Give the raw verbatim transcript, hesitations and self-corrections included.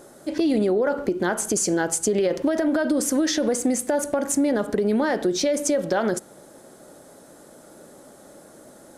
и юниорок пятнадцати-семнадцати лет. В этом году свыше восьмисот спортсменов принимают участие в данных